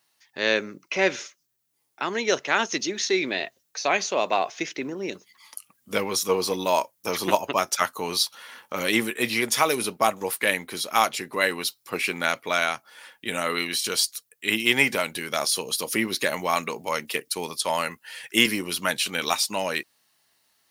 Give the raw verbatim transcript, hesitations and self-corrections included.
Um, Kev, how many yellow cards did you see, mate? Because I saw about fifty million. There was there was a lot. There was a lot of bad tackles. Uh, even you can tell it was a bad, rough game because Archie Gray was pushing their player. You know, it was just he, and he don't do that sort of stuff. He was getting wound up by and kicked all the time. Evie was mentioning it last night.